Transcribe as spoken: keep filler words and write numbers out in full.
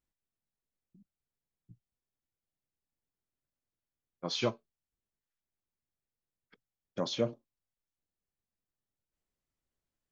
Bien sûr, bien sûr.